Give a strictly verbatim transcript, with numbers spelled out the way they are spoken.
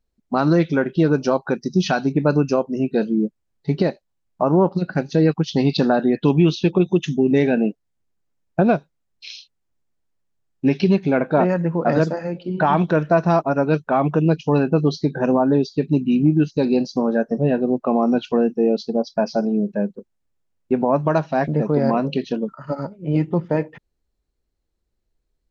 मान लो एक लड़की अगर जॉब करती थी, शादी के बाद वो जॉब नहीं कर रही है, ठीक है, और वो अपना खर्चा या कुछ नहीं चला रही है, तो भी उसपे कोई कुछ बोलेगा नहीं, है ना। लेकिन एक लड़का अरे यार देखो अगर ऐसा है कि काम करता था और अगर काम करना छोड़ देता, तो उसके घर वाले, उसकी अपनी बीवी भी उसके अगेंस्ट में हो जाते हैं भाई, अगर वो कमाना छोड़ देते या उसके पास पैसा नहीं होता है तो। ये बहुत बड़ा फैक्ट है, देखो तो यार, मान के चलो। हाँ ये तो फैक्ट